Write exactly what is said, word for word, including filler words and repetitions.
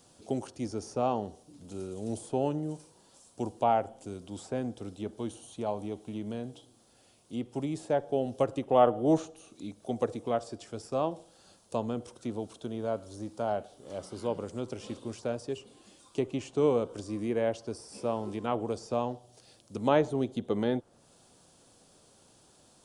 concretização de um sonho por parte do Centro de Apoio Social e Acolhimento, e por isso é com particular gosto e com particular satisfação, também porque tive a oportunidade de visitar essas obras noutras circunstâncias, que aqui estou a presidir esta sessão de inauguração de mais um equipamento